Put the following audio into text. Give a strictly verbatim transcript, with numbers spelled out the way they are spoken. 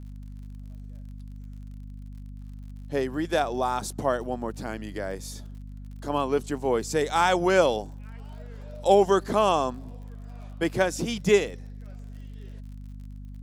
Hey, read that last part one more time, you guys. Come on, lift your voice. Say, I will overcome because he did.